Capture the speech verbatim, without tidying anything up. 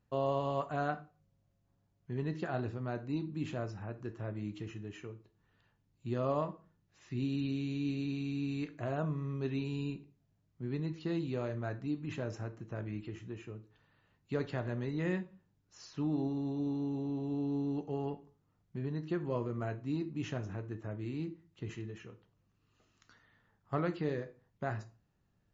میبینید که الف مدی بیش از حد طبیعی کشیده شد. یا فی امری، میبینید که یا مدی بیش از حد طبیعی کشیده شد. یا کلمه سوء، میبینید که واو مدی بیش از حد طبیعی کشیده شد. حالا که بحث